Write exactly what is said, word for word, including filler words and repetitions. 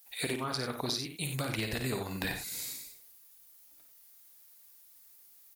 e rimasero così in balia delle onde.